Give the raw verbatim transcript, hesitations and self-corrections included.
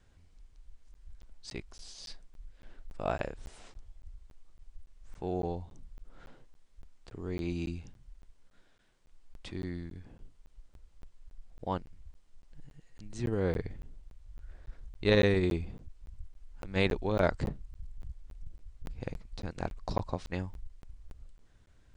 six, five, four, three, two, one, and zero. Yay! I made it work. Okay, I can turn that clock off now.